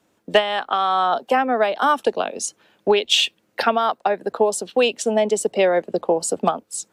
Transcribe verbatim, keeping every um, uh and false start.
There are gamma ray afterglows, which come up over the course of weeks and then disappear over the course of months.